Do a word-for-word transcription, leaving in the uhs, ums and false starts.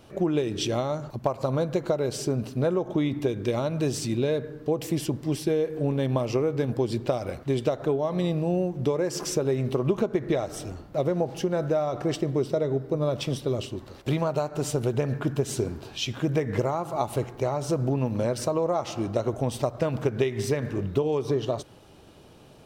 Cu legea, apartamente care sunt nelocuite de ani de zile pot fi supuse unei majorări de impozitare. Deci dacă oamenii nu doresc să le introducă pe piață, avem opțiunea de a crește impozitarea cu până la cinci sute la sută. Prima dată să vedem câte sunt și cât de grav afectează bunul mers al orașului. Dacă constatăm că, de exemplu, douăzeci la sută